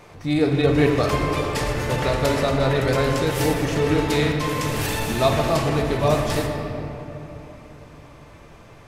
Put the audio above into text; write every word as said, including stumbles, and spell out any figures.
की अगली अपडेट पर जानकारी सामने आ रही है। बहराइच से दो किशोरियों के लापता होने के बाद